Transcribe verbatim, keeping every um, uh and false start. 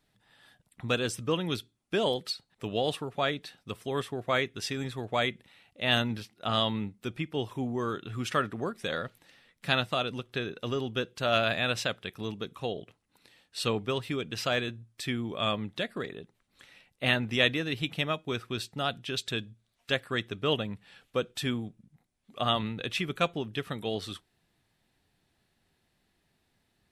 But as the building was built, the walls were white, the floors were white, the ceilings were white, and um, the people who were who started to work there kind of thought it looked a, a little bit uh, antiseptic, a little bit cold. So Bill Hewitt decided to um, decorate it. And the idea that he came up with was not just to decorate the building, but to um, achieve a couple of different goals as